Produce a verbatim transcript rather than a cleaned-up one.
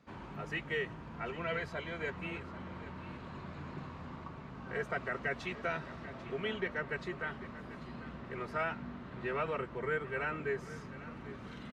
Así que alguna vez salió de aquí esta carcachita, humilde carcachita, que nos ha llevado a recorrer grandes